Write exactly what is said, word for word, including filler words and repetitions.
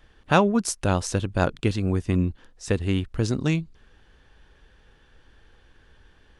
How wouldst thou set about getting within? said he presently.